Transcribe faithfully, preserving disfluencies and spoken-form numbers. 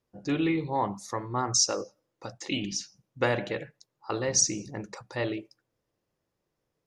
Du Leon from Mansell, Patrice, Berger, Alesi and Capelli.